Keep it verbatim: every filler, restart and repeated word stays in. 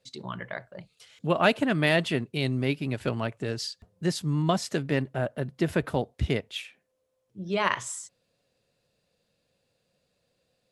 do Wander Darkly. Well, I can imagine in making a film like this, this must have been a, a difficult pitch. Yes.